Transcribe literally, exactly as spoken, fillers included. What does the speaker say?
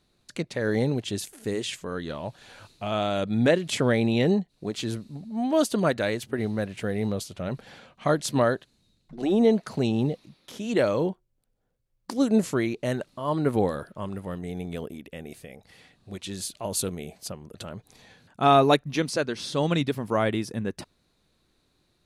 pescatarian, which is fish for y'all. Uh, Mediterranean, which is most of my diet's pretty Mediterranean most of the time. Heart Smart, Lean and Clean, Keto, gluten-free, and omnivore. Omnivore meaning you'll eat anything, which is also me some of the time. Uh, like Jim said, there's so many different varieties, and the t-